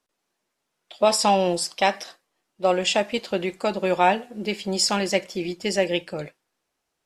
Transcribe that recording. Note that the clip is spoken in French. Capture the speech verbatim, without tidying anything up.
trois cent onze-quatre dans le chapitre du code rural définissant les activités agricoles.